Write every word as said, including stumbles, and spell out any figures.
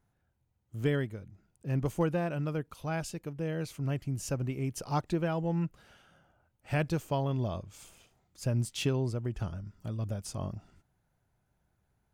Very good. And before that, another classic of theirs from nineteen seventy-eight's Octave album, Had to Fall in Love. Sends chills every time. I love that song.